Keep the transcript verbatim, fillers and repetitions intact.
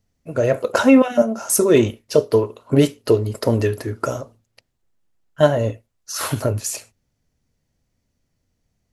なんかやっぱ会話がすごいちょっとウィットに富んでるというか、はい。そうなんですよ。